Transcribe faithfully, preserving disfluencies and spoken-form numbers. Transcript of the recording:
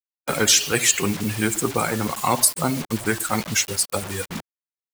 als Sprechstundenhilfe bei einem Arzt an und will Krankenschwester werden.